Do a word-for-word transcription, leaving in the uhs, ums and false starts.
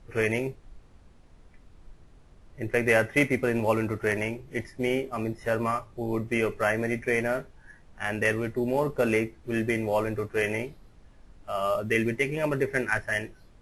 training. In fact, there are three people involved into training. It's me, Amit Sharma, who would be your primary trainer, and there will be two more colleagues who will be involved into training. Uh, they'll be taking up a different assign